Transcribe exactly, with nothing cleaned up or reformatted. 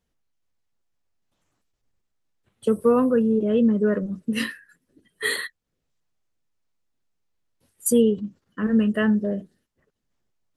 Yo pongo y ahí me duermo. Sí, a mí me encanta.